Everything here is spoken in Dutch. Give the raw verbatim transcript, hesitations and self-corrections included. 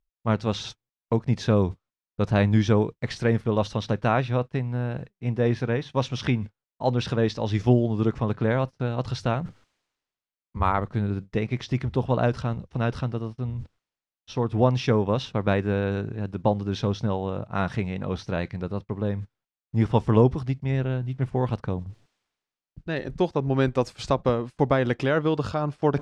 Maar het was ook niet zo dat hij nu zo extreem veel last van slijtage had in, uh, in deze race. Was misschien anders geweest als hij vol onder druk van Leclerc had, uh, had gestaan. Maar we kunnen er denk ik stiekem toch wel uitgaan, van uitgaan dat het een soort one-show was. Waarbij de, ja, de banden er zo snel uh, aangingen in Oostenrijk. En dat dat probleem in ieder geval voorlopig niet meer, uh, niet meer voor gaat komen. Nee, en toch dat moment dat Verstappen voorbij Leclerc wilde gaan voor de